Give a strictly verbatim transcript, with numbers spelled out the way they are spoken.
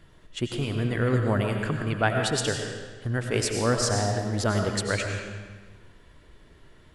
She came in the early morning accompanied by her sister, and her face wore a sad and resigned expression.